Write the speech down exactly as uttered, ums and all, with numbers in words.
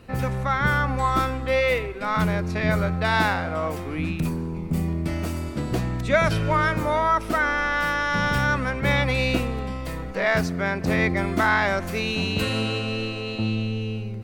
To find one day Lonnie Taylor died of grief. Just one more farm and many that's been taken by a thief.